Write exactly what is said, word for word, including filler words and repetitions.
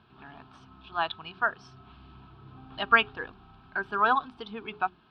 ignorance, July twenty-first. A breakthrough. As the Royal Institute